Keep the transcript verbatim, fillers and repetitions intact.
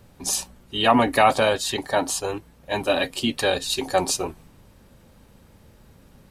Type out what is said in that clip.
the Yamagata Shinkansen and the Akita Shinkansen.